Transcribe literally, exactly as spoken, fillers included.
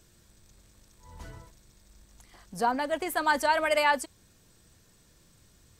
જામનગરથી સમાચાર મળી રહ્યા છે।